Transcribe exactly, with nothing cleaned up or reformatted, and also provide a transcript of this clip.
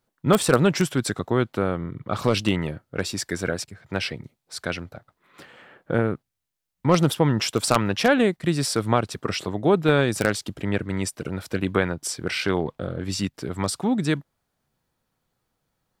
Но все равно чувствуется какое-то охлаждение российско-израильских отношений, скажем так. Можно вспомнить, что в самом начале кризиса, в марте прошлого года, израильский премьер-министр Нафтали Беннет совершил визит в Москву, где